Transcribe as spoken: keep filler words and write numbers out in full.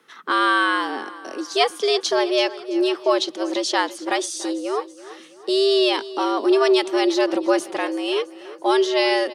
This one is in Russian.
А если человек не хочет возвращаться в Россию, и э, у него нет вэ эн жэ другой страны, он же